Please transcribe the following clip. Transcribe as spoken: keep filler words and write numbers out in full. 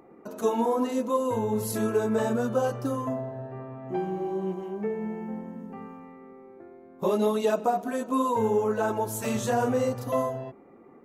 Comme on est beau sur le même bateau. Mmh. Oh non, y a pas plus beau, l'amour c'est jamais trop.